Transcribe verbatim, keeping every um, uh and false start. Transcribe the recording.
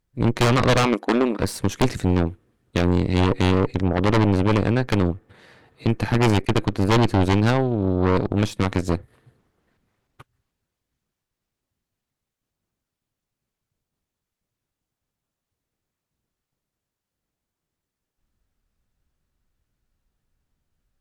ممكن أنا أقدر أعمل كله بس مشكلتي في النوم. يعني هي هي المعضلة بالنسبة لي أنا كنوم. أنت حاجة زي كده كنت إزاي بتوزنها و- ومشيت معاك إزاي؟